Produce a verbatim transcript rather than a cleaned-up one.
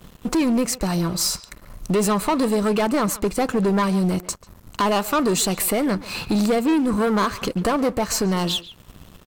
Une expérience. Des enfants devaient regarder un spectacle de marionnettes. À la fin de chaque scène, il y avait une remarque d'un des personnages.